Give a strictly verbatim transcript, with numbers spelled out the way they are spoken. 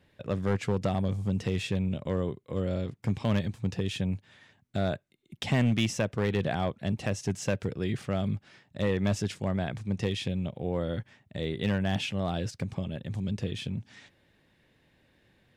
a virtual D O M implementation or or a component implementation uh, can be separated out and tested separately from a message format implementation or a internationalized component implementation.